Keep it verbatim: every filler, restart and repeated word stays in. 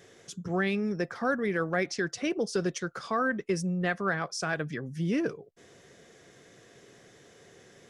Bring the card reader right to your table so that your card is never outside of your view.